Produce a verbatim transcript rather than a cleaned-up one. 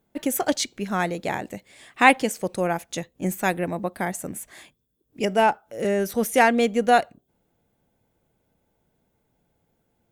herkese açık bir hale geldi. Herkes fotoğrafçı Instagram'a bakarsanız. Ya da e, sosyal medyada